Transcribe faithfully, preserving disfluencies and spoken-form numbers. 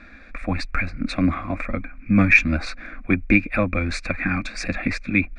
voiced presence on the hearthrug, motionless, with big elbows stuck out, said hastily,